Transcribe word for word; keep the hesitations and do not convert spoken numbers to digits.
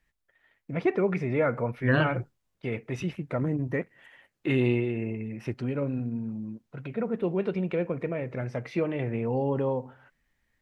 Imagínate vos que se llega a Claro. confirmar que específicamente eh, se tuvieron, porque creo que estos documentos tienen que ver con el tema de transacciones de oro